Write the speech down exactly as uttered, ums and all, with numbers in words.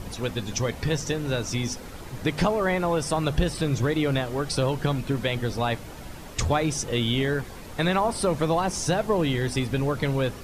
It's with the Detroit Pistons, as he's the color analyst on the Pistons radio network, so he'll come through Bankers Life twice a year. And then also for the last several years, he's been working with